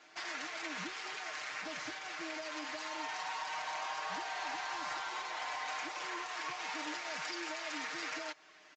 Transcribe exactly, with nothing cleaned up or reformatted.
The champion, everybody. Steve Harvey,